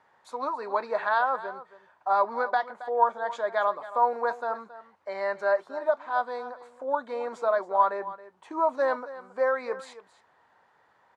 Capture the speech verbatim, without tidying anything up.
absolutely, what do you have? And uh, we went back and forth, and actually I got on the phone with him, and uh, he ended up having four games that I wanted, two of them very obscure.